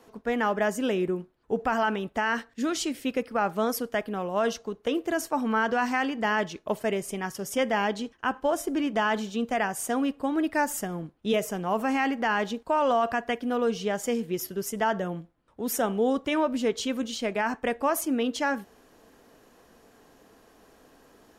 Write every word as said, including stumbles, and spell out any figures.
penal brasileiro. O parlamentar justifica que o avanço tecnológico tem transformado a realidade, oferecendo à sociedade a possibilidade de interação e comunicação. E essa nova realidade coloca a tecnologia a serviço do cidadão. O SAMU tem o objetivo de chegar precocemente à